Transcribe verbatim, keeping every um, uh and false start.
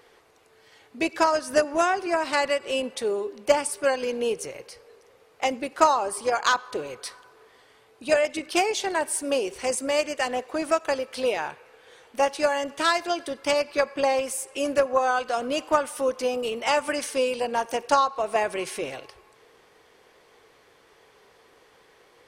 Because the world you're headed into desperately needs it, and because you're up to it. Your education at Smith has made it unequivocally clear that you're entitled to take your place in the world on equal footing in every field and at the top of every field.